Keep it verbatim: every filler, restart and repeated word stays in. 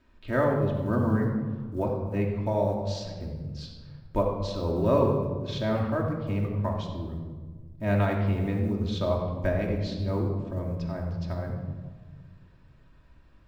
Carol was murmuring what they call seconds, but so low the sound hardly came across the room, and I came in with a soft bass note from time to time.